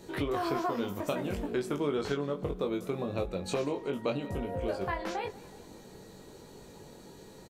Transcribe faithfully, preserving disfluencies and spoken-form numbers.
Closet con el baño. Este podría ser un apartamento en Manhattan. Solo el baño con el closet. Totalmente.